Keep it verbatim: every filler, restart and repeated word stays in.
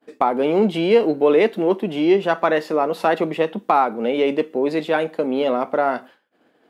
Você paga em um dia o boleto, no outro dia já aparece lá no site objeto pago, né? E aí depois ele já encaminha lá para